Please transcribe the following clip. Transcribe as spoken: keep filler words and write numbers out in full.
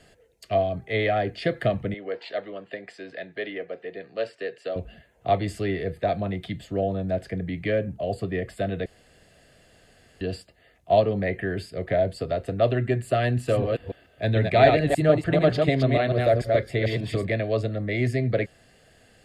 um, A I chip company, which everyone thinks is NVIDIA, but they didn't list it. So obviously, if that money keeps rolling in, that's going to be good. Also, the extended just automakers. Okay, so that's another good sign. So, and their guidance, you know, pretty much came in line with expectations. So again, it wasn't amazing, but